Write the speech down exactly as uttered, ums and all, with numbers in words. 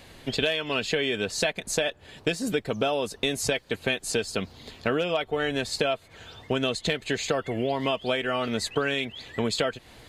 Today I'm going to show you the second set. This is the Cabela's Insect Defense System. I really like wearing this stuff when those temperatures start to warm up later on in the spring and we start to